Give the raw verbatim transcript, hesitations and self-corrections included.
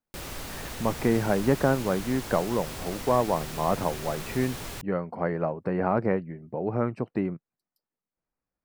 麥記係一間位於九龍土瓜灣馬頭圍村洋葵樓地下嘅元寶香燭店。